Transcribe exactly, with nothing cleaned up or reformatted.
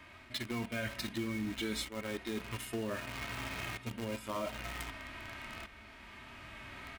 to go back to doing just what I did before, the boy thought.